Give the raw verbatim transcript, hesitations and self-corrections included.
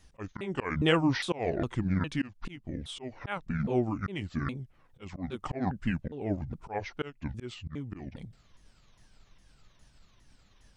I think I never saw a community of people so happy over anything as were the colored people over the prospect of this new building.